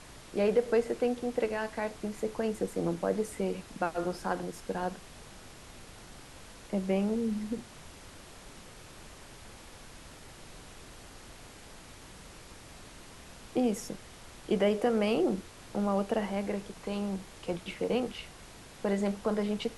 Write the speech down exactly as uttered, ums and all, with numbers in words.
E aí depois você tem que entregar a carta em sequência, assim, não pode ser bagunçado, misturado. É bem... Isso. E daí também, uma outra regra que tem, que é diferente, por exemplo, quando a gente